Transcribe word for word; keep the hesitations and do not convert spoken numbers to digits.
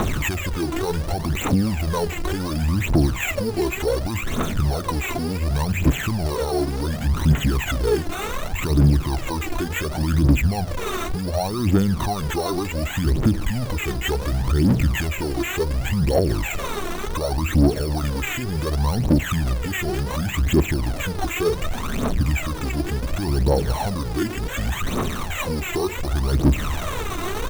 Chesterfield County Public Schools announced pay raises for its school bus drivers, and Micro Schools announced a similar hourly rate increase yesterday. Starting with their first paycheck later this month, new hires and current drivers will see a fifteen percent jump in pay to just over seventeen dollars. Drivers who are already receiving that amount will see an additional increase of just over two percent. The district is looking to fill about one hundred vacancies. School starts looking like this.